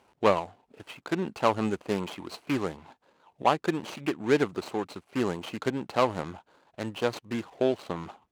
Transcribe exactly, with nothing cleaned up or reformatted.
Well, if she couldn't tell him the things she was feeling, why couldn't she get rid of the sorts of feelings she couldn't tell him, and just be wholesome?